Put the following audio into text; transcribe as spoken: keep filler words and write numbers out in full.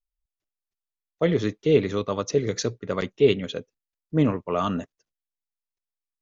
Paljusid keeli suudavad selgeks õppida vaid geeniused - minul pole annet.